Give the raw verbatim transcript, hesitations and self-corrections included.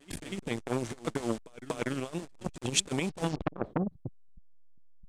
Então, o barulho lá no a gente também toma